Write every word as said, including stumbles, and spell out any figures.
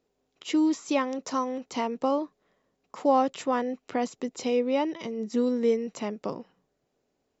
Chu Siang Tong Temple Kuo Chuan Presbyterian and Zu Lin Temple